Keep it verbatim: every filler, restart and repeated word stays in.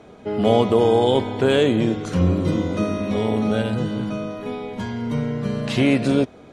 戻ってゆくのね気づ